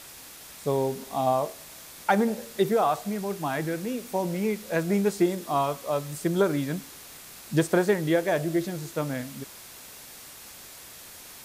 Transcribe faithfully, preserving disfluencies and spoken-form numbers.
So, uh, I mean, if you ask me about my journey, for me it has been the same, uh, uh, similar reason. जिस तरह से India का education system है